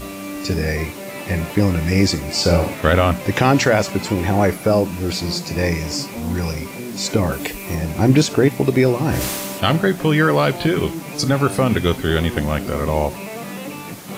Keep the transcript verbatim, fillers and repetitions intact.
today and feeling amazing. So right on. The contrast between how I felt versus today is really stark, and I'm just grateful to be alive. I'm grateful you're alive too. It's never fun to go through anything like that at all.